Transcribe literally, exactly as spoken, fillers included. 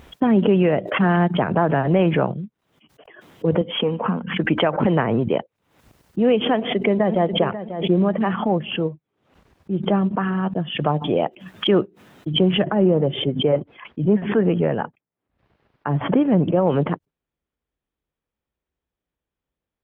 上一个月他讲到的内容，我的情况是比较困难一点，因为上次跟大家讲提摩太后书一章八到十八节，就已经是二月的时间，已经四个月了啊。Steven 跟我们谈